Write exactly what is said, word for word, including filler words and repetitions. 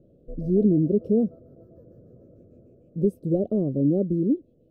gir mindre kø. Hvis du er avhengig av bilen,